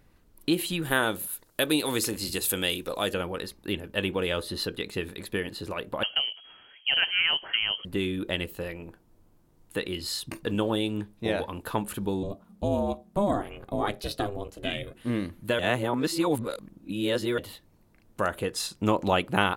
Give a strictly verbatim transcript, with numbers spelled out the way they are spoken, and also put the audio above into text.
if you have, I mean, obviously this is just for me, but I don't know what it's, you know, anybody else's subjective experience is like, but I don't do anything that is annoying yeah. or uncomfortable or boring, or I just don't want to do. Mm. There, yeah, I miss your years, brackets, not like that.